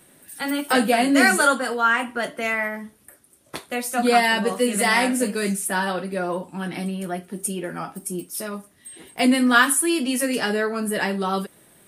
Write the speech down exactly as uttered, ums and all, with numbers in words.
And they again they're a little bit wide, but they're they're still yeah. But the Zag's a good style to go on any like petite or not petite. So, and then lastly, these are the other ones that I love.